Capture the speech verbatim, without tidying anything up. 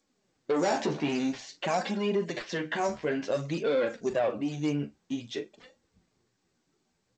Eratosthenes calculated the circumference of the Earth without leaving Egypt.